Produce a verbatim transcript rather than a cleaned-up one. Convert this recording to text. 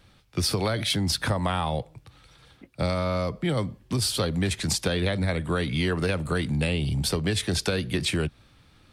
the selections come out. Uh, you know, let's say Michigan State hadn't had a great year, but they have a great name. So Michigan State gets your